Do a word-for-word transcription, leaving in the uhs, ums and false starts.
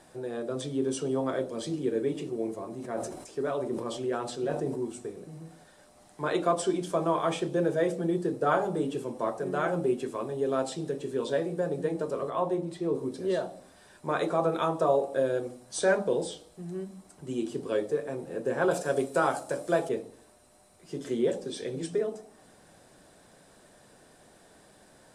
En uh, dan zie je dus zo'n jongen uit Brazilië, daar weet je gewoon van. Die gaat het geweldige Braziliaanse Latin groove spelen. Maar ik had zoiets van, nou als je binnen vijf minuten daar een beetje van pakt en daar een beetje van. En je laat zien dat je veelzijdig bent. Ik denk dat dat nog altijd iets heel goeds is. Ja. Maar ik had een aantal uh, samples mm-hmm. die ik gebruikte. En uh, de helft heb ik daar ter plekke gecreëerd, dus ingespeeld.